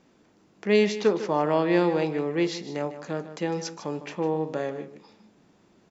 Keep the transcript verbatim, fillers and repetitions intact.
Please look for Loria when you reach Narcotics Control Bureau.